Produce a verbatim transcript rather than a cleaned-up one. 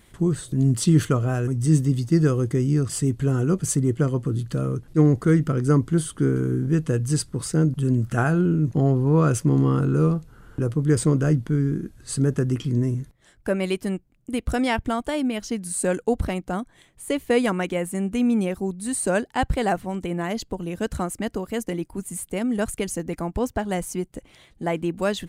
pousse une tige florale. Ils disent d'éviter de recueillir ces plants-là parce que c'est les plants reproducteurs. On cueille, par exemple, plus que huit à dix pour cent d'une talle. On va, à ce moment-là, la population d'ail peut se mettre à décliner. Comme elle est une des premières plantes à émerger du sol au printemps, ses feuilles emmagasinent des minéraux du sol après la fonte des neiges pour les retransmettre au reste de l'écosystème lorsqu'elles se décomposent par la suite. L'ail des bois joue